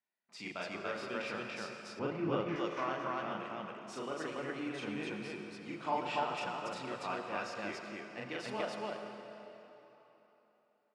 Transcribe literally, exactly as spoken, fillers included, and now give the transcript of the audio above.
To you by Progressive Insurance. Whether you love your crime or comedy, celebrity interviews or news, you call the Shot Shots on your podcast queue. And guess what?